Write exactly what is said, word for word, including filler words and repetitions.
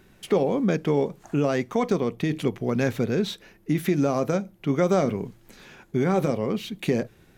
Στο με το λαϊκότερο τίτλο που ανέφερες, η φυλάδα του Γαδάρου. Γάδαρος και